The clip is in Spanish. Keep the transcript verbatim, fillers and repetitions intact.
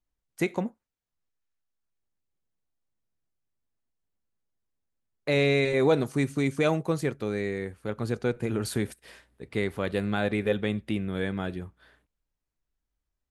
¿Sí? ¿Cómo? Eh, bueno, fui, fui, fui a un concierto de, fui al concierto de Taylor Swift, de que fue allá en Madrid el veintinueve de mayo.